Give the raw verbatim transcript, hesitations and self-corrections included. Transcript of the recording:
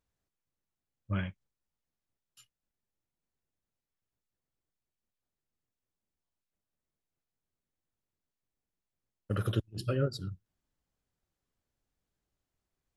Ouais. Ah bah, quand on a de l'expérience, hein.